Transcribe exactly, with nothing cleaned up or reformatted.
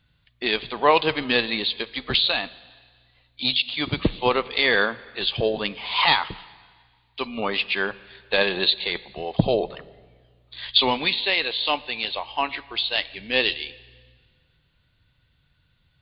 If the relative humidity is fifty percent, each cubic foot of air is holding half the moisture that it is capable of holding. So when we say that something is one hundred percent humidity,